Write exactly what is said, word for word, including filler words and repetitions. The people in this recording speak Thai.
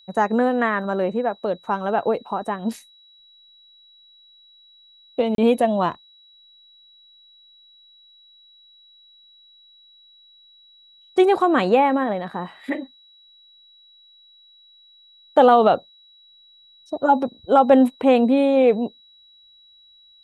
จากเนิ่นนานมาเลยที่แบบเปิดฟังแล้วแบบโอ๊ยเพราะจังเป็นอยู่ที่จังหวะจริงๆความหมายแย่มากเลยนะคะแต่เราแบบเราเราเป็นเพลงที่